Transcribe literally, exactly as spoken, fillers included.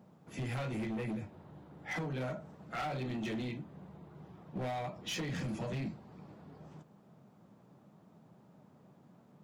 في هذه الليلة حول عالم جليل وشيخ فضيل